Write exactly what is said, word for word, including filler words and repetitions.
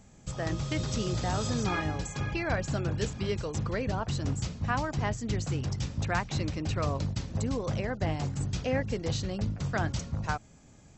than fifteen thousand miles. Here are some of this vehicle's great options: power passenger seat, traction control, dual airbags, air conditioning, front, power